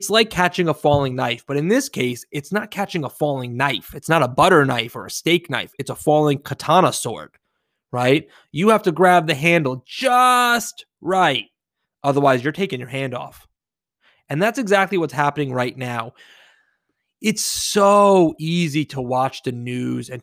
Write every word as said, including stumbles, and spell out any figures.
It's like catching a falling knife, but in this case, it's not catching a falling knife. It's not a butter knife or a steak knife. It's a falling katana sword, right? You have to grab the handle just right. Otherwise, you're taking your hand off. And that's exactly what's happening right now. It's so easy to watch the news and